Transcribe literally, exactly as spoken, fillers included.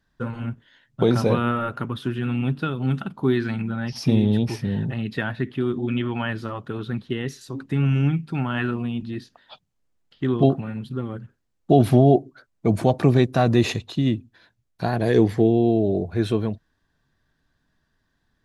Então, Pois é, acaba, acaba surgindo muita, muita coisa ainda, né? Que, sim, tipo, a sim. gente acha que o, o nível mais alto é os Rank S, só que tem muito mais além disso. Que louco, Pô, mano, muito da hora. pô, vou, eu vou aproveitar, deixa aqui. Cara, eu vou resolver um